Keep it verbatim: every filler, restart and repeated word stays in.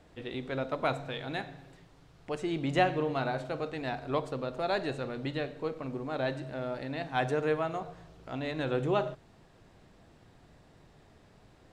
એટલે એ પહેલાં તપાસ થઈ અને પછી બીજા ગૃહમાં રાષ્ટ્રપતિને લોકસભા અથવા રાજ્યસભા બીજા કોઈ પણ ગૃહમાં રાજ્ય એને હાજર રહેવાનો અને એને રજૂઆત